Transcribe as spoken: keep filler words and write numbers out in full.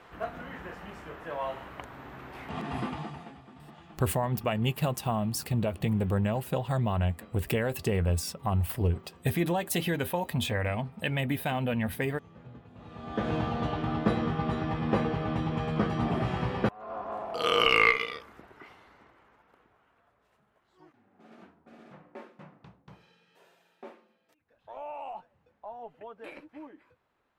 Performed by Mikel Toms conducting the Brno Philharmonic with Gareth Davis on flute. If you'd like to hear the full concerto, it may be found on your favorite Oh, oh,